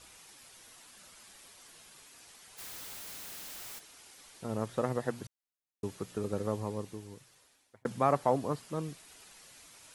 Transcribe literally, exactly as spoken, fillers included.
انا بصراحة بحب السباحة وكنت بجربها برضو. بحب اعرف اعوم اصلا.